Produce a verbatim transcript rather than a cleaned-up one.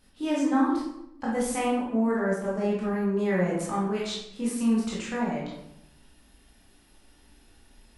He is not of the same order as the laboring myriads on which he seems to tread.